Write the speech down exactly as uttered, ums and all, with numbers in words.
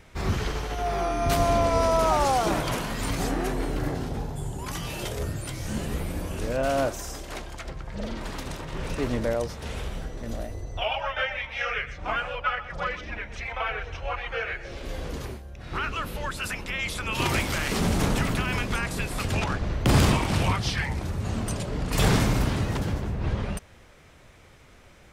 Yes. Excuse me, barrels. Anyway. All remaining units, final evacuation in T-minus twenty minutes. Rattler forces engaged in the loading bay. Two Diamondbacks in support. I'm watching.